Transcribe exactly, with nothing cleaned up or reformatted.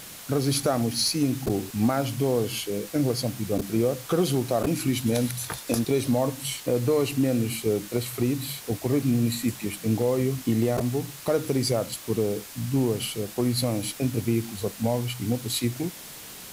registramos cinco mais dois em relação ao período anterior, que resultaram, infelizmente, em três mortos, dois menos três feridos, ocorridos nos municípios de Ngoio e Ilhambo, caracterizados por duas colisões entre veículos automóveis e motociclos,